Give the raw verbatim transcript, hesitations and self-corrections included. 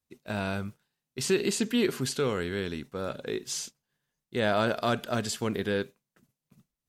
Um, it's a it's a beautiful story, really, but it's yeah. I I, I just wanted a